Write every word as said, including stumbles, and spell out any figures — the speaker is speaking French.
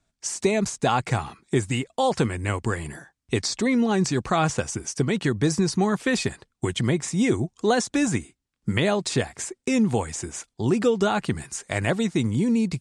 Stamps dot com is the ultimate no-brainer. It streamlines your processes to make your business more efficient, which makes you less busy. Mail checks, invoices, legal documents, and everything you need to